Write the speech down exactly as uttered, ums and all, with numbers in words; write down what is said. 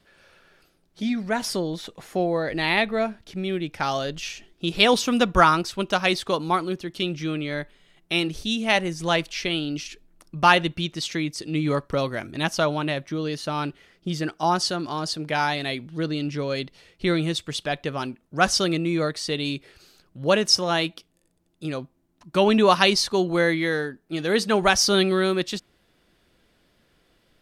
He wrestles for Niagara Community College. He hails from the Bronx, went to high school at Martin Luther King Junior, and he had his life changed by the Beat the Streets New York program. And that's why I wanted to have Julius on. He's an awesome, awesome guy, and I really enjoyed hearing his perspective on wrestling in New York City, what it's like, you know, going to a high school where you're, you know, there is no wrestling room. It's just